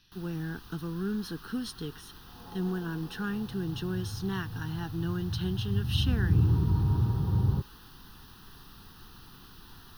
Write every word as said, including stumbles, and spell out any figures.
aware of a room's acoustics, then when I'm trying to enjoy a snack I have no intention of sharing.